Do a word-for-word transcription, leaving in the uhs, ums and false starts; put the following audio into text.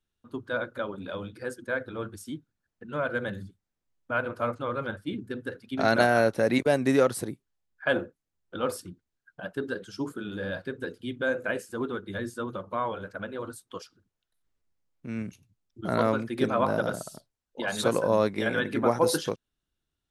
اللابتوب بتاعك او ال- او الجهاز بتاعك اللي هو البي سي، النوع الرام اللي فيه. بعد ما تعرف نوع الرام اللي فيه تبدا تجيب انا الكارت. تقريبا دي دي ار ثلاثة. حلو. الار سي. هتبدا تشوف ال... هتبدا تجيب بقى انت عايز تزوده قد ايه، عايز تزود اربعه ولا ثمانيه ولا ستاشر. امم انا يفضل تجيبها ممكن واحده آه، بس. يعني اوصله، مثلا اه يعني ما اجي- تجيب اجيب ما واحده تحطش ستاشر.